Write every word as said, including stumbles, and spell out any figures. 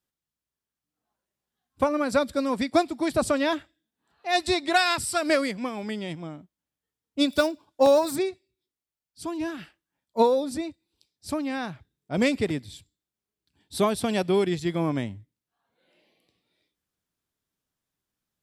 Fala mais alto que eu não ouvi. Quanto custa sonhar? É de graça, meu irmão, minha irmã. Então, ouse sonhar. Ouse sonhar. Amém, queridos? Só os sonhadores digam amém.